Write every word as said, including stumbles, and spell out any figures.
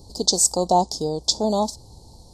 We could just go back here, turn off